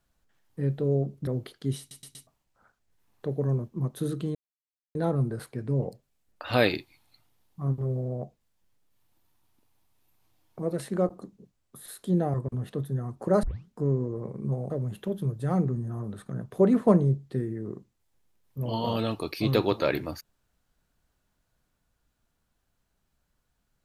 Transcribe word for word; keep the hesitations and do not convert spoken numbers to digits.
えっと、じゃあお聞きしたところの、まあ、続きになるんですけど、はい。あの、私がく好きなのの一つには、クラシックの多分一つのジャンルになるんですかね、ポリフォニーっていうのああ、がなんか聞あるいたことありと、ます。